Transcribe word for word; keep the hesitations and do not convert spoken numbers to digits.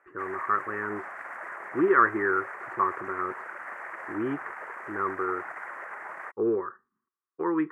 here on the Heartland. We are here to talk about week number four. Four weeks